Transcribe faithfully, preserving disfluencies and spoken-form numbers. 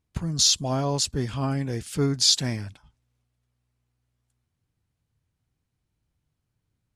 Apron smiles behind a food stand.